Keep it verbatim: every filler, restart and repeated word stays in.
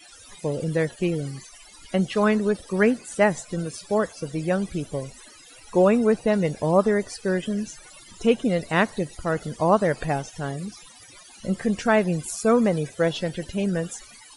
in their feelings, and joined with great zest in the sports of the young people, going with them in all their excursions, taking an active part in all their pastimes, and contriving so many fresh entertainments